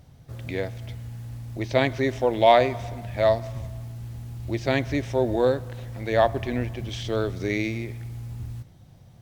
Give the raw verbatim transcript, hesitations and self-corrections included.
gift. We thank thee for life and health. We thank thee for work and the opportunity to serve thee